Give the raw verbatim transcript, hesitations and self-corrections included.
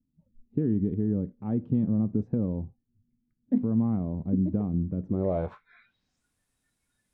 Here you get here, you're like, I can't run up this hill for a mile. I'm done. That's my life.